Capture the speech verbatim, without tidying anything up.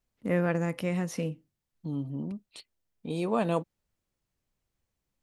De verdad que es así. Ujú. Y bueno,